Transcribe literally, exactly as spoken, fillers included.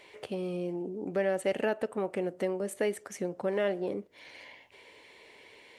Que, bueno, hace rato como que no tengo esta discusión con alguien.